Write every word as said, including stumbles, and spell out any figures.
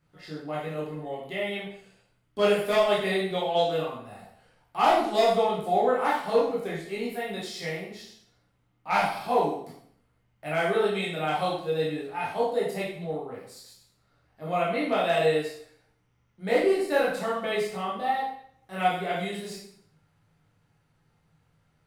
structured like an open world game, but it felt like they didn't go all in on that. I would love going forward. I hope if there's anything that's changed, I hope, and I really mean that I hope that they do this, I hope they take more risks. And what I mean by that is, maybe instead of turn-based combat, and I've, I've used this